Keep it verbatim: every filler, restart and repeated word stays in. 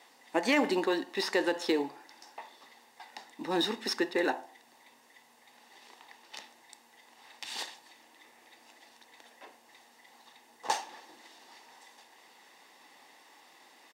Adieu, puisque Zatieu. Bonjour, puisque tu es là.